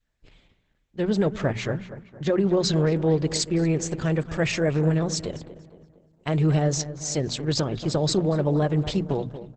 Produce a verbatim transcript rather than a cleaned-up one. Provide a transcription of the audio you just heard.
There was no pressure. Jody Wilson-Raybould experienced the kind of pressure everyone else did, and who has since resigned. He's also one of eleven people